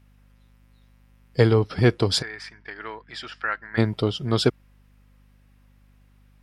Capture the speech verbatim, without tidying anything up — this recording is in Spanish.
El objeto se desintegró y sus fragmentos no se